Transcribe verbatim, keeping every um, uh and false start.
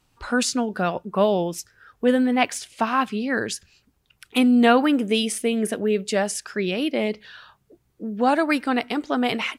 personal go- goals within the next five years. And knowing these things that we've just created, what are we going to implement, and